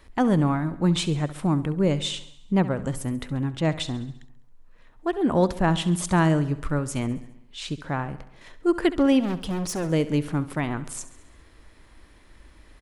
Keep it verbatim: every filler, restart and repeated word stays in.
Eleanor, when she had formed a wish, never listened to an objection. "What an old-fashioned style you prose in!" she cried. "Who could believe you came so lately from France?"